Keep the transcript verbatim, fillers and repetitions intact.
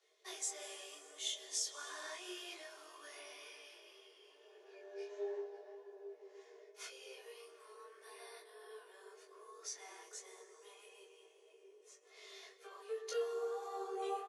eyes anxious, wide awake, fearing all manner of ghouls, hags, and wraiths. For your dull